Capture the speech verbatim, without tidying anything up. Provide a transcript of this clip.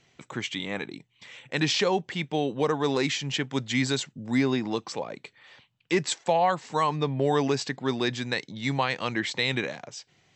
of Christianity and to show people what a relationship with Jesus really looks like. It's far from the moralistic religion that you might understand it as.